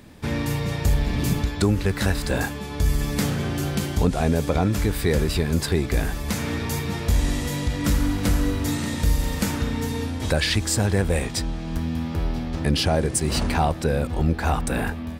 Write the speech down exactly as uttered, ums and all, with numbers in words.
Dunkle Kräfte und eine brandgefährliche Intrige. Das Schicksal der Welt entscheidet sich Karte um Karte.